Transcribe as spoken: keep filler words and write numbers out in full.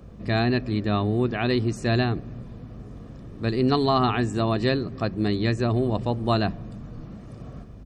كانت لداود عليه السلام، بل إن الله عز وجل قد ميزه وفضله.